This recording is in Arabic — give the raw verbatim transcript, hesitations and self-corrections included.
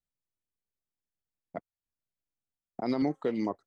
انا ممكن ما